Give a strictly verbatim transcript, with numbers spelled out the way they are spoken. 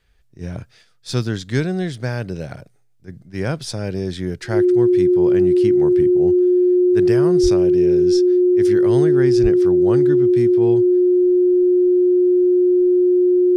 Yeah. So there's good and there's bad to that. The, the upside is you attract more people and you keep more people. The downside is if you're only raising it for one group of people,